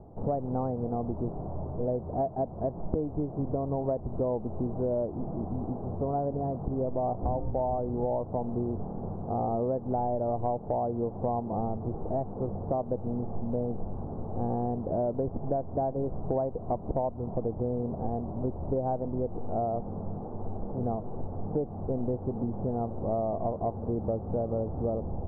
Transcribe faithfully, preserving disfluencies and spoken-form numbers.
quite annoying, you know, because like at, at, at stages you don't know where to go, because uh, you, you, you just don't have any idea about how far you are from the uh, red light, or how far you're from uh, this actual stop that you need to make. And uh, basically that that is quite a problem for the game, and which they haven't yet uh, you know fixed in this edition of, uh, of, of the bus driver as well.